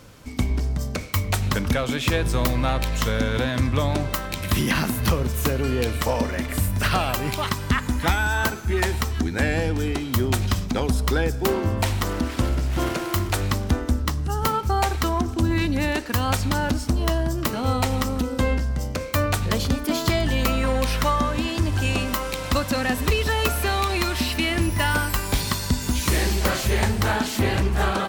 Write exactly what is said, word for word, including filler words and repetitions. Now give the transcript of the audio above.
Wędkarze siedzą nad przeręblą, gwiazdor ceruje worek stary. Karpie wpłynęły już do sklepu, a wartą płynie kras marznięta. Leśnicy ścieli już choinki, bo coraz bliżej są już święta. Święta, święta, święta.